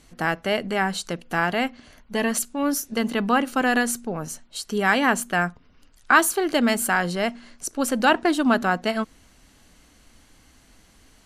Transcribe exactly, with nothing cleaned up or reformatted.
de așteptare, de răspuns, de întrebări fără răspuns. Știai asta? Astfel de mesaje, spuse doar pe jumătate,